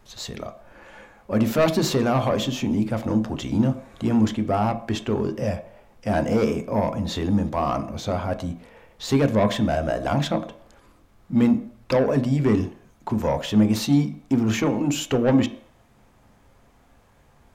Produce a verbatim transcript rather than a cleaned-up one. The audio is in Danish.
celler. Og de første celler har højst sandsynligt ikke haft nogen proteiner. De har måske bare bestået af R N A og en cellemembran, og så har de sikkert vokset meget, meget langsomt, men dog alligevel kunne vokse. Man kan sige, at evolutionens store